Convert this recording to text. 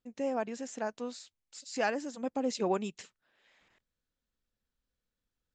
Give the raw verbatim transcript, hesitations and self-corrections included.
gente de varios estratos sociales, eso me pareció bonito.